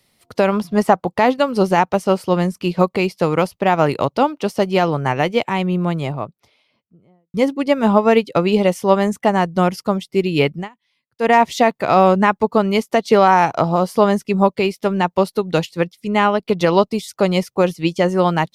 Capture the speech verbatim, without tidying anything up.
v ktorom sme sa po každom zo zápasov slovenských hokejistov rozprávali o tom, čo sa dialo na ľade aj mimo neho. Dnes budeme hovoriť o výhre Slovenska nad Nórskom štyri jedna, ktorá však o, napokon nestačila o, slovenským hokejistom na postup do štvrťfinále, keďže Lotyšsko neskôr zvíťazilo nad